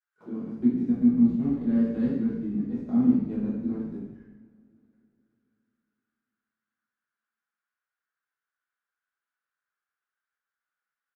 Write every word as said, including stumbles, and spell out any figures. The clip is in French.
respecter certaines conditions, et la S A S c'est une S A mais qui est adaptée dans le statut.